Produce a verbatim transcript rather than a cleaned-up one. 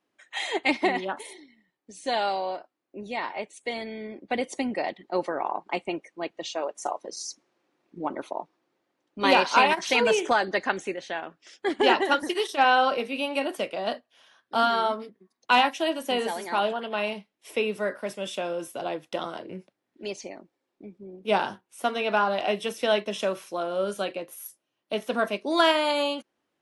Yes. So yeah, it's been, but it's been good overall. I think like the show itself is wonderful. My Yeah, I shame, shameless actually, plug to come see the show. yeah, come see the show if you can get a ticket. hmm Um, I actually have to say And this is selling out. probably one of my favorite Christmas shows that I've done. Me too. hmm Yeah, something about it. I just feel like the show flows, like it's it's the perfect length.